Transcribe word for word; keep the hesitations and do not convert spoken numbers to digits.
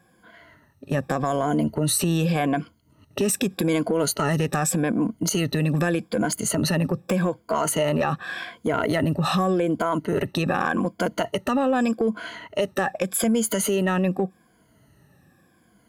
ja tavallaan niin kuin siihen keskittyminen kuulostaa heti taas, me siirtyy niin kuin välittömästi semmoiseen niin kuin tehokkaaseen ja, ja, ja niin kuin hallintaan pyrkivään, mutta että, että tavallaan niin kuin, että, että se mistä siinä on niin kuin